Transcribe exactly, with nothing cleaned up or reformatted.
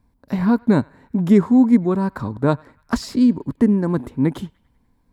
ꯑꯩꯍꯥꯛꯅ ꯒꯦꯍꯨꯒꯤ ꯕꯣꯔꯥꯈꯥꯎꯗ ꯑꯁꯤꯕ ꯎꯇꯤꯟ ꯑꯃ ꯊꯦꯡꯅꯈꯤ꯫